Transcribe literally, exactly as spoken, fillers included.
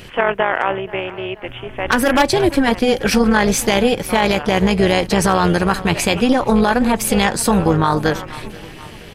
Sardar Ali Beyli, Azərbaycan hökuməti jurnalistləri fəaliyyətlərinə görə cəzalandırmaq məqsədi ilə onların həbsinə son qoymalıdır.